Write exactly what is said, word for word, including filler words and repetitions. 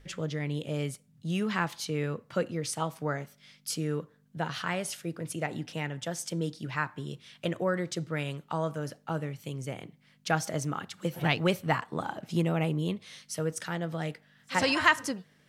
spiritual journey is you have to put your self-worth to the highest frequency that you can of just to make you happy in order to bring all of those other things in just as much with, right. with that love. You know what I mean? So it's kind of like... So you have to